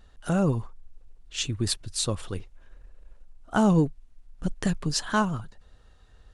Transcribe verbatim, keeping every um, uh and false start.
"Oh," she whispered softly. "Oh, but that was hard."